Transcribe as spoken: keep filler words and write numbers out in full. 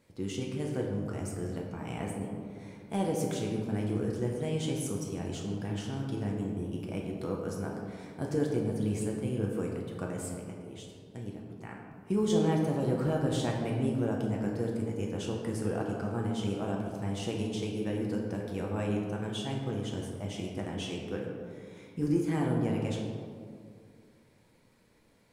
lehetőséghez vagy munkaeszközre pályázni. Erre szükségük van egy jó ötletre és egy szociális munkásra, akivel mindvégig együtt dolgoznak. A történet részleteiről folytatjuk a beszélgetést a hírek után. Józsa Márta vagyok, hallgassák meg még valakinek a történetét a sok közül, akik a Van Esély Alapítvány segítségével jutottak ki a hajléktalanságból és az esélytelenségből. Judit három gyerekes